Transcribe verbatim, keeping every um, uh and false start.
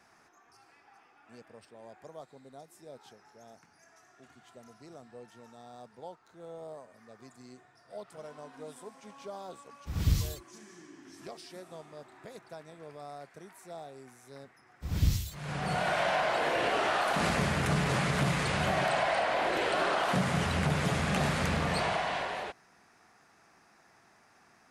Nije prošla ova prva kombinacija, čeka Ukić da mu Bilan dođe na blok, onda vidi otvorenog Zupčića, Zupčić je još jednom peta njegova trica iz...